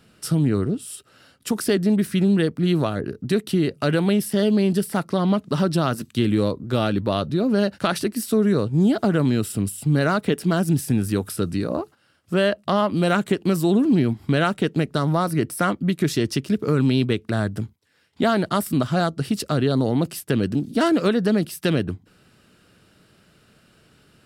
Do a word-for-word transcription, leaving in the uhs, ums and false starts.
tanıyoruz. Çok sevdiğim bir film repliği var. Diyor ki aramayı sevmeyince saklanmak daha cazip geliyor galiba diyor. Ve karşıdaki soruyor niye aramıyorsunuz? Merak etmez misiniz yoksa diyor. Ve aa merak etmez olur muyum? Merak etmekten vazgeçsem bir köşeye çekilip ölmeyi beklerdim. Yani aslında hayatta hiç arayan olmak istemedim. Yani öyle demek istemedim.